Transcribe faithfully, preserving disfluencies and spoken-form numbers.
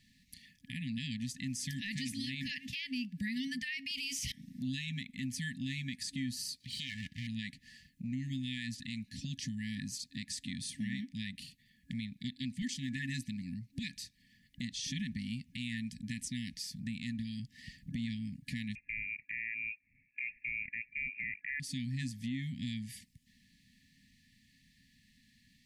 I don't know. Just insert. I just love lame, cotton candy. Bring on the diabetes. Lame. Insert lame excuse here, or like normalized and culturalized excuse, right? Mm-hmm. Like, I mean, unfortunately, that is the norm, but it shouldn't be, and that's not the end all, be all kind of. So his view of